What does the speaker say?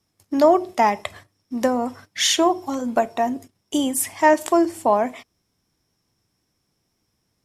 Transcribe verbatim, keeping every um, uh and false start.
Note that the Show All button is helpful for